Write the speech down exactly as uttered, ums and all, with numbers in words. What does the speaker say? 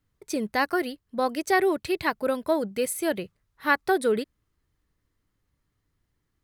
ଚିନ୍ତା କରି ବଗିଚାରୁ ଉଠି ଠାକୁରଙ୍କ ଉଦ୍ଦେଶ୍ୟରେ ହାତ ଯୋଡ଼ି